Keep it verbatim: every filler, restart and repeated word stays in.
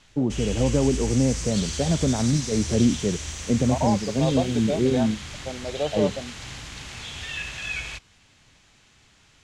كده اللي هو جو الاغنيه الكامل، فاحنا كنا عاملين زي فريق كده، انت مثلا اه كنا بتغني باند كامل ايه. يعني، كان المدرسة ال- كان